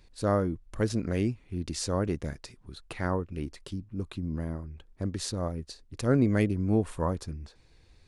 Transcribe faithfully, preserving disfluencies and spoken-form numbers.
So presently he decided that it was cowardly to keep looking round, and besides, it only made him more frightened.